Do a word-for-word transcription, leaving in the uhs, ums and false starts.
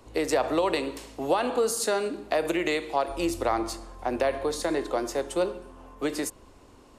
is uploading one question every day for each branch, and that question is conceptual, which is